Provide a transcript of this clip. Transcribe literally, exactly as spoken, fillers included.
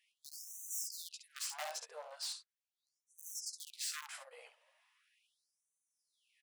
From illness, sin for me.